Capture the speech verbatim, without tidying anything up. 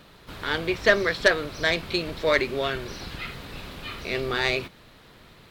On December seventh, nineteen forty-one, in my